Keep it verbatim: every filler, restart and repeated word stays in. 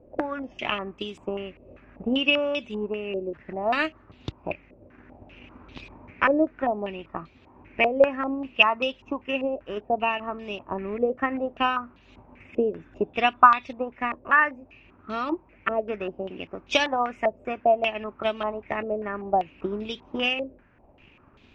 सुकून शांति से धीरे धीरे लिखना है। अनुक्रमणिका, पहले हम क्या देख चुके हैं? एक बार हमने अनुलेखन देखा, फिर चित्र पाठ देखा। आज हम आगे देखेंगे। तो चलो सबसे पहले अनुक्रमणिका में नंबर तीन लिखिए।